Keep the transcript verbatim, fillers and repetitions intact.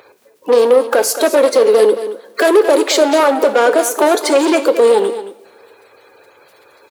నేను కష్టపడి చదివాను, కానీ పరీక్షల్లో అంత బాగా స్కోర్ చేయలేకపోయాను.